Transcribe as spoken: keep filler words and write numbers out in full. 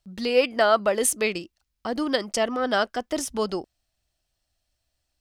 ಬ್ಲೇಡ್‌ನ ಬಳಸ್ಬೇಡಿ. ಅದು ನನ್ ಚರ್ಮನ ಕತ್ತರಿಸ್ಬೋದು.